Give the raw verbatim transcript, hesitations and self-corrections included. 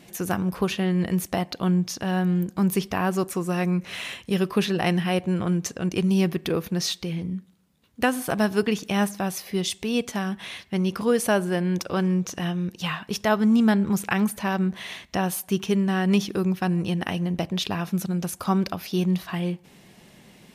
zusammen kuscheln ins Bett und ähm, und sich da sozusagen ihre Kuscheleinheiten und und ihr Nähebedürfnis stillen. Das ist aber wirklich erst was für später, wenn die größer sind. Und ähm, ja, ich glaube, niemand muss Angst haben, dass die Kinder nicht irgendwann in ihren eigenen Betten schlafen, sondern das kommt auf jeden Fall.